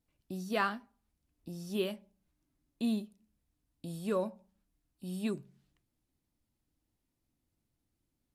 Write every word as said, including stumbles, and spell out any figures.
я, є, і, йо, ю.